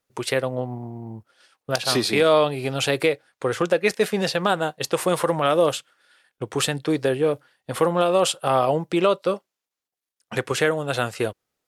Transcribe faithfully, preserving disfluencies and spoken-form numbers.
puxeron un, unha sanción sí, sí. e que non sei que. Pues resulta que este fin de semana, esto fue en Fórmula dos, lo puse en Twitter yo, en Fórmula dos a un piloto le pusieron una sanción.